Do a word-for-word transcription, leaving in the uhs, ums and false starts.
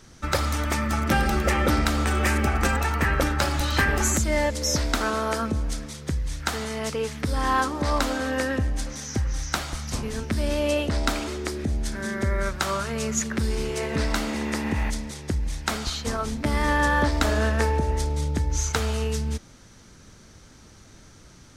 She sips from pretty flowers to make her voice clear, and she'll never